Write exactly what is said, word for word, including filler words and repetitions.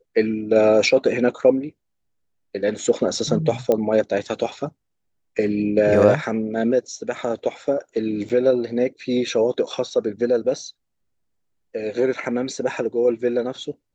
الشاطئ هناك رملي. العين السخنة أساسا مم. تحفة، المياه بتاعتها تحفة. ايوه. الحمامات السباحة تحفة. الفيلا اللي هناك في شواطئ خاصة بالفيلا بس، آه، غير الحمام السباحة اللي جوه الفيلا نفسه.